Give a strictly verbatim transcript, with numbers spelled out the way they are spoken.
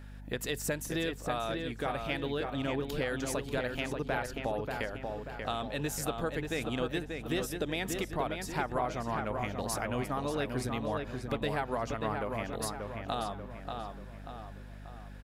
It's it's sensitive. It's, it's sensitive. Uh, you've got to handle it, you know, with care, just like you got to handle the basketball with care. Um, and this is the perfect thing. You know, this, this the Manscaped products have Rajon Rondo handles. I know he's not on the Lakers anymore, but they have Rajon Rondo handles. Um,